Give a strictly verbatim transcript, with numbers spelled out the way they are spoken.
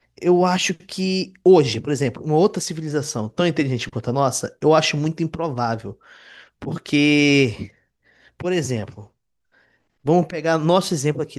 Eu acho que hoje, por exemplo, uma outra civilização tão inteligente quanto a nossa, eu acho muito improvável. Porque, por exemplo, vamos pegar nosso exemplo aqui